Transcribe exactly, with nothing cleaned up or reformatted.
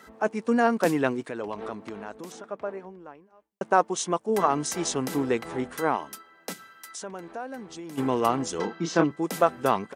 At ito na ang kanilang ikalawang kampyonato sa kaparehong lineup matapos makuha ang Season two Leg three crown. Samantalang Jamie Malonzo, isang putback dunk